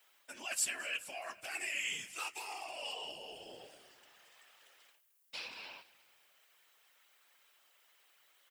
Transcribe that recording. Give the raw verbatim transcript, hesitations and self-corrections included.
And let's hear it for Benny the Bull!